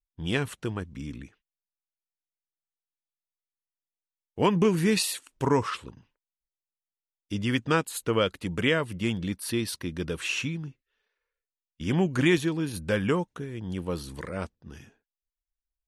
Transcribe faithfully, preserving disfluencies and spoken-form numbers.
ни автомобили. Он был весь в прошлом. И девятнадцатого октября, в день лицейской годовщины, ему грезилось далекое, невозвратное.